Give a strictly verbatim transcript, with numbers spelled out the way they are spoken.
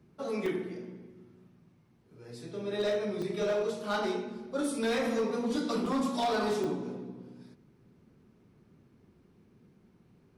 Phone gift किया। वैसे तो मेरे लाइफ में म्यूजिक के अलावा कुछ था नहीं, पर उस नए फोन पे मुझे अननोन कॉल आने शुरू हुए।